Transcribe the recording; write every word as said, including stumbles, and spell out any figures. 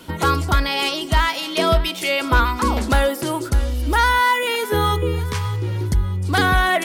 Pampane iga ile obi trema. Marzuk, Marizuk, Mar